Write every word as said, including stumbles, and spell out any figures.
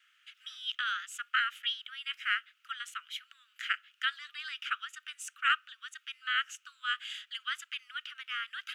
มีเอ่อสปาฟรีด้วยนะคะคนละสองชั่วโมงค่ะก็เลือกได้เลยค่ะว่าจะเป็นสครับหรือว่าจะเป็นมาร์คตัวหรือว่าจะเป็นนวดธรรมดานวด